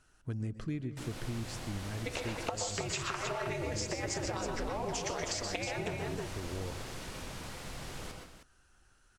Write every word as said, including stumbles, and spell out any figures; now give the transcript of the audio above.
When they pleaded for peace, the United States a speech highlighting its stances on drone strikes and for war.